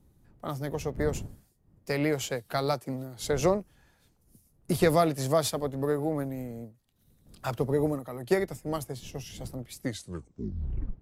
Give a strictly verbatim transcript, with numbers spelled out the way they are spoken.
Παναθηναϊκός ο οποίος τελείωσε καλά την σεζόν. Είχε βάλει τις βάσεις από, την προηγούμενη, από το προηγούμενο καλοκαίρι. Τα θυμάστε εσείς όσοι ήσασταν πιστοί.